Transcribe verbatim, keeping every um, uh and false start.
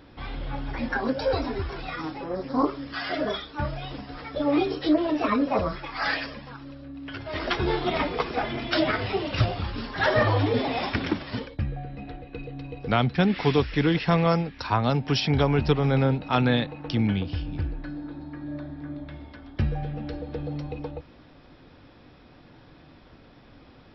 그러니까 어떻게 하자는 거야? 어? 그리고 이거 우리 집 비밀냄새 아니잖아. 남편 고독기를 향한 강한 불신감을 드러내는 아내 김미희.